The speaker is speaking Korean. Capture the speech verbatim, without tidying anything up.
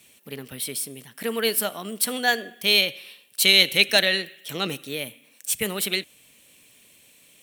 우리는 볼 수 있습니다. 그러므로 해서 엄청난 대, 죄의 대가를 경험했기에 시편 오십일